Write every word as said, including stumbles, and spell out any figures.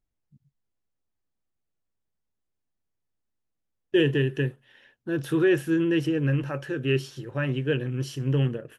对对对，那除非是那些人他特别喜欢一个人行动的，